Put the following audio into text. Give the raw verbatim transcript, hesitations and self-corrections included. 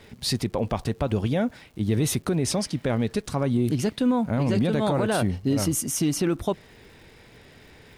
C'était pas, on partait pas de rien et il y avait ces connaissances qui permettaient de travailler. Exactement. Hein, on exactement. est bien d'accord voilà. là-dessus. Voilà. C'est, c'est, c'est le propre.